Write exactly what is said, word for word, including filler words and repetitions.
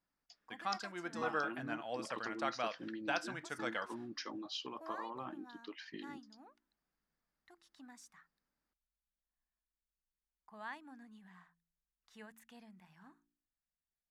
the content we would deliver, and then all the stuff we're going to talk about. That's when we took like our... una sola parola in tutto il film. と聞きました。怖いものには気をつけるんだよ。